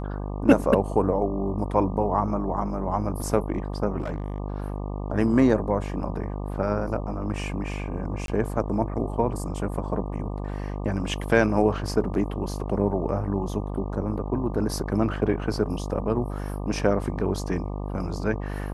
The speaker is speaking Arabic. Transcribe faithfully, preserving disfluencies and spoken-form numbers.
نفقة وخلع ومطالبة وعمل وعمل وعمل بسبب ايه؟ بسبب القايمة. عليهم مية وأربعة وعشرين قضية. فلا انا مش مش مش شايفها ضمان حقوق خالص، انا شايفها خراب بيوت. يعني مش كفايه ان هو خسر بيته واستقراره واهله وزوجته والكلام ده كله، ده لسه كمان خر- خسر مستقبله، مش هيعرف يتجوز تاني. فاهم ازاي؟